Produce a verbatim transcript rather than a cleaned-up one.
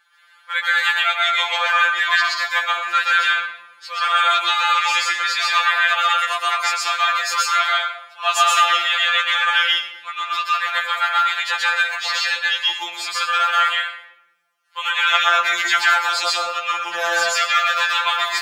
Mereka yang diambil bahwa dia sesungguhnya bangsa saja. Saudara telah bersisi bersama dengan anak-anak sesama di sana. Masalah ini yang lebih lagi menuntut mereka anak ini cacat dan manusia dan dihukum sesedaranya. Pengadilan negeri Jakarta Pusat menunda sidang